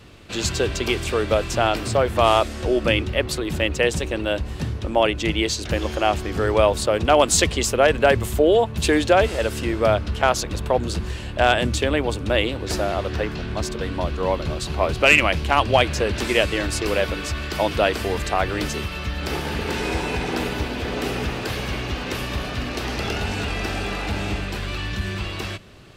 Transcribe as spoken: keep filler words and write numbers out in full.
Just to, to get through, but um, so far all been absolutely fantastic, and the, the mighty G D S has been looking after me very well. So no one's sick yesterday. The day before, Tuesday, had a few uh, car sickness problems uh, internally. It wasn't me, it was uh, other people. Must have been my driving, I suppose. But anyway, can't wait to, to get out there and see what happens on day four of Targa N Z.